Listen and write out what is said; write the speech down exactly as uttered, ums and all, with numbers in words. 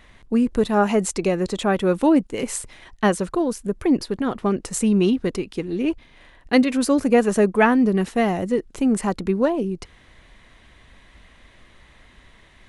We put our heads together to try to avoid this, as of course the prince would not want to see me particularly, and it was altogether so grand an affair that things had to be weighed.